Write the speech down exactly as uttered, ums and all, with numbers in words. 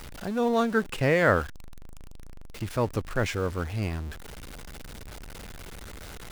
I no longer care." He felt the pressure of her hand.